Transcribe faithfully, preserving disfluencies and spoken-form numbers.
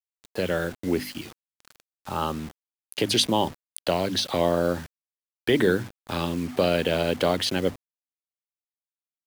that are with you. Um, kids are small. Dogs are bigger, um, but uh, dogs can have a